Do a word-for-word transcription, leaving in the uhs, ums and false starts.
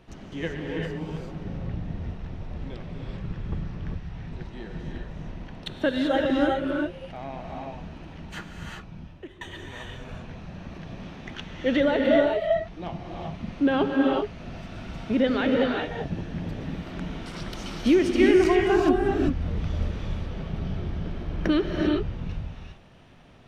Gary Wolf. No. Just Gary. So did you like the movie? Oh. Did you like it? No. No? No. You didn't like it? You were scared the whole time? Hmm?